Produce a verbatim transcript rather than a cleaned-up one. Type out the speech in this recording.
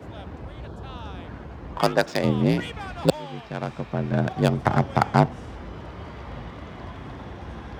Konteksnya ini lebih bicara kepada yang taat-taat